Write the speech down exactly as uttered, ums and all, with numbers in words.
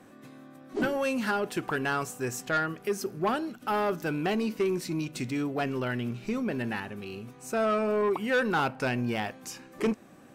Knowing how to pronounce this term is one of the many things you need to do when learning human anatomy, so you're not done yet. Con